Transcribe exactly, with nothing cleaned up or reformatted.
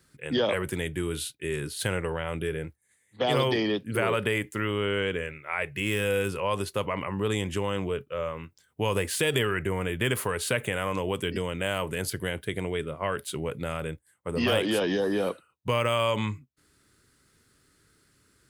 and yeah. everything they do is is centered around it and validated, you know, validate it. through it and ideas, all this stuff. I'm I'm really enjoying what. Um, well, they said they were doing. They did it for a second. I don't know what they're doing now. The Instagram taking away the hearts or whatnot, and or the yeah, mics. yeah, yeah, yeah. But um,